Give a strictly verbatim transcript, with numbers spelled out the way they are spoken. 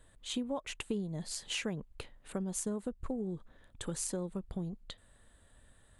She watched Venus shrink from a silver pool to a silver point.